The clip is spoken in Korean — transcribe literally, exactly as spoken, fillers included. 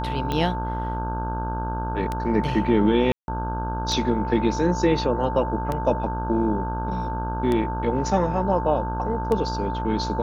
드림이요? 네, 근데 네. 그게 왜 지금 되게 센세이션하다고 평가받고 음. 그 영상 하나가 빵 터졌어요, 조회수가.